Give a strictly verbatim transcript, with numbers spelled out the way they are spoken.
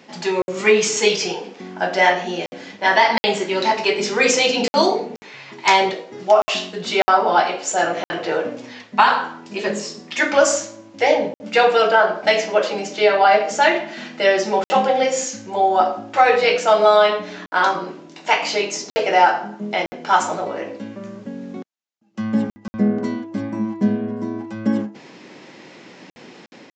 to do a reseating of down here. Now that means that you'll have to get this reseating tool and watch the D I Y episode on how to do it. But if it's dripless, then job well done. Thanks for watching this D I Y episode. There's more shopping lists, more projects online, um, fact sheets. Check it out and pass on the word.